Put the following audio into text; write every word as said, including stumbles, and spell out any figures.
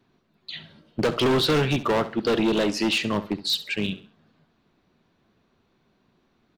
the closer he got to the realization of its dream.